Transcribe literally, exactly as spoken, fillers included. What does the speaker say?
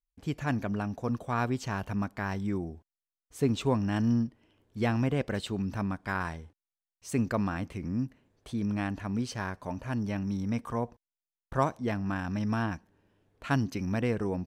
ที่ท่านกำลังค้นคว้าวิชาธรรมกายอยู่ซึ่งช่วงนั้นยังไม่ได้ประชุมธรรมกายซึ่งก็หมายถึงทีมงานทำวิชาของท่านยังมีไม่ครบเพราะยังมาไม่มากท่านจึงไม่ได้รวม